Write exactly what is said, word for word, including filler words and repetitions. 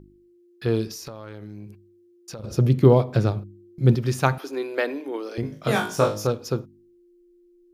Øh, så, øhm, så, så vi gjorde, altså, men det blev sagt på sådan en mandemåde, ikke? Og ja. så, så, så